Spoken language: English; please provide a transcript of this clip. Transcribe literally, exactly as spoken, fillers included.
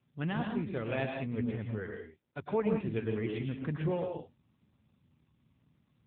Monopolies are lasting or temporary, according to the duration of control.